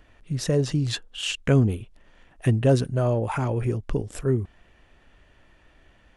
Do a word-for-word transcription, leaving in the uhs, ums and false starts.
He says he's stony and doesn't know how he'll pull through.